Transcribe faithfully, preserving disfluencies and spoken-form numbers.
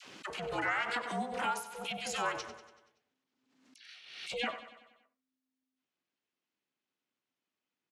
Procurada com o próximo episódio. Tchau.